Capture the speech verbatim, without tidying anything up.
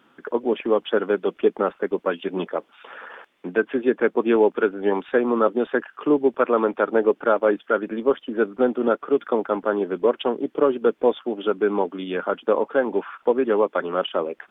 ogłosiła przerwę do piętnastego października. Decyzję tę podjęło Prezydium Sejmu na wniosek Klubu Parlamentarnego Prawa i Sprawiedliwości ze względu na krótką kampanię wyborczą i prośbę posłów, żeby mogli jechać do okręgów, powiedziała pani marszałek.